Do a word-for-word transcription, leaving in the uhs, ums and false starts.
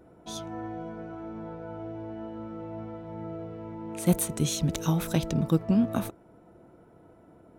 Setze dich mit aufrechtem Rücken auf